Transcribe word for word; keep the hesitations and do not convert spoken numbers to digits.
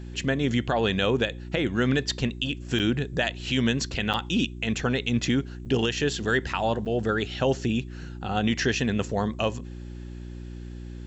which many of you probably know that, hey, ruminants can eat food that humans cannot eat and turn it into delicious, very palatable, very healthy uh, nutrition in the form of